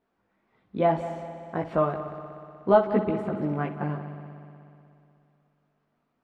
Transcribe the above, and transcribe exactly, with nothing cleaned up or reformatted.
Yes, I thought, love could be something like that.